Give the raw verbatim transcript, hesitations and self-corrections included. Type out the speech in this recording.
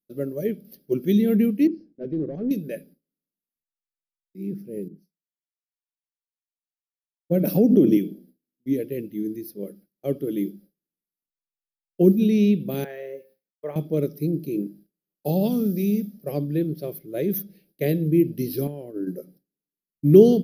husband, wife, fulfill your duties, nothing wrong in that. See, friends. But how to live? Be attentive in this word. How to live? Only by proper thinking, all the problems of life can be dissolved. No